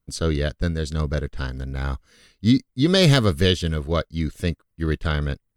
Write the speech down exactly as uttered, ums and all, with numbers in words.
And so, yeah, then there's no better time than now. You you may have a vision of what you think your retirement